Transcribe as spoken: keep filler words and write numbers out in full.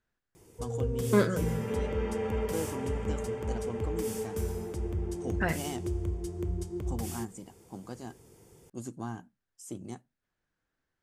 บางคนมีเตอร์คนนี้เตอร์คนแต่ละคนก็ไม่เหมือนกันผมแค่พอผมอ่านเสร็จผมก็จะรู้สึกว่าสิ่งเนี้ย